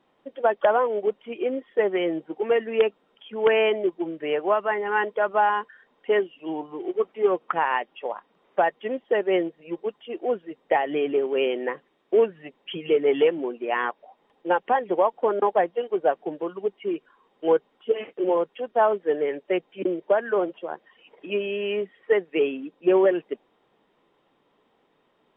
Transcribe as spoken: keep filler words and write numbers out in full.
Futhi bacabanga ukuthi imisebenzi kumele uyekhiweni kumbe kwabanye abantu abaphezulu ukuthi uyoqhatshwa. But imisebenzi ukuthi uzidalele wena, uziphilele lemuli yakho. Ngaphandle kwakhona I think uzakhumbula ukuthi ngo two thousand thirteen kwalonchwa i-survey ye-World